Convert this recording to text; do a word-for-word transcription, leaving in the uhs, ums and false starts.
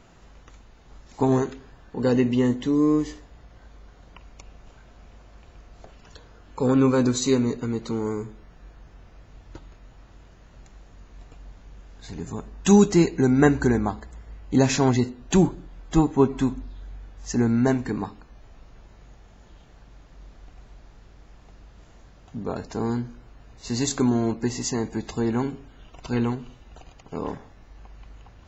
Comment? Regardez bien tous. Quand on ouvre un dossier, admettons... Vous allez voir, tout est le même que le Mac. Il a changé tout, tout pour tout. C'est le même que Mac. Button. C'est juste que mon P C c'est un peu très long, très long. Alors,